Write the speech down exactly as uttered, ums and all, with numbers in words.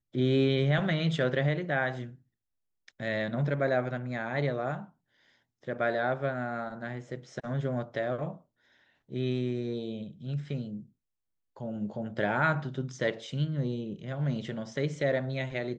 E realmente é outra realidade. É, eu não trabalhava na minha área lá, trabalhava na, na recepção de um hotel e, enfim, com um contrato, tudo certinho e realmente eu não sei se era a minha realidade